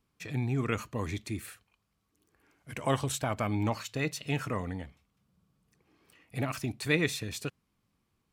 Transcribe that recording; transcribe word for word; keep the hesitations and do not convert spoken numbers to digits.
en nieuwrig positief. Het orgel staat dan nog steeds in Groningen. In achttien tweeënzestig